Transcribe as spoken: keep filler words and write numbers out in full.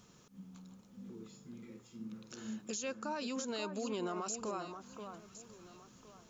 жк южное бунино москва